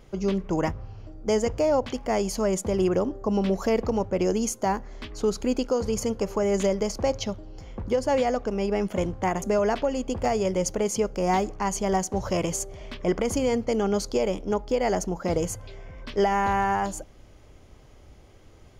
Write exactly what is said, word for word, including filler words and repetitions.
coyuntura. ¿Desde qué óptica hizo este libro? Como mujer, como periodista, sus críticos dicen que fue desde el despecho. Yo sabía lo que me iba a enfrentar. Veo la política y el desprecio que hay hacia las mujeres. El presidente no nos quiere, no quiere a las mujeres. Las